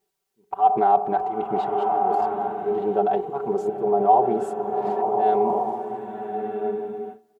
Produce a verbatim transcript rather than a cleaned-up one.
einen Partner habe, nach dem ich mich richten muss. Was will ich denn dann eigentlich machen? Was sind so meine Hobbys? Ähm,